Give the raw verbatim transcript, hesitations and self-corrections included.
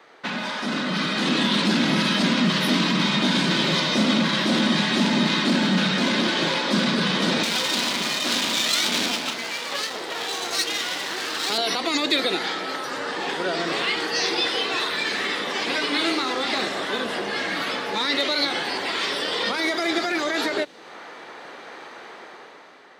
டப்பா நோத்தி எடுக்கணும். வாங்க பாருங்க, வாங்க பாருங்க, இங்க பாருங்க, ஒரே